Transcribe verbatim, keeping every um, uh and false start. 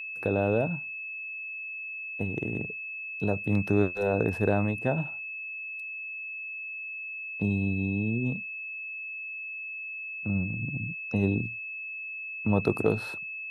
escalada, eh, la pintura de cerámica y mm, el motocross.